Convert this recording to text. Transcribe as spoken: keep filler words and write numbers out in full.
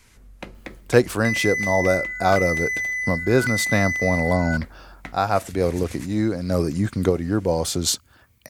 take friendship and all that out of it. From a business standpoint alone, I have to be able to look at you and know that you can go to your bosses